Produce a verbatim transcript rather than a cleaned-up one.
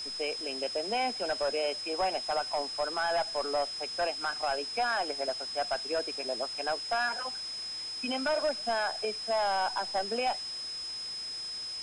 de la independencia. Uno podría decir, bueno, estaba conformada por los sectores más radicales de la Sociedad Patriótica y la Logia Lautaro. Sin embargo, esa, esa asamblea